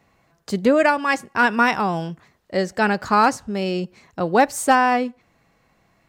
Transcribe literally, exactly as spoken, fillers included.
To do it on my on my own is going to cost me a website,